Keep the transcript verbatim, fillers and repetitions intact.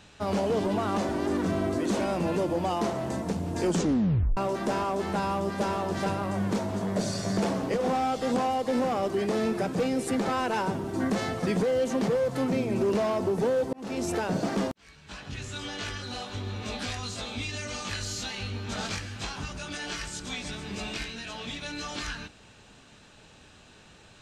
Me chamo Lobo Mal, me chamo Lobo Mal. Eu sou tal, tal, tal, tal, tal. Eu rodo, rodo, rodo e nunca penso em parar. Se vejo um broto lindo, logo vou conquistar.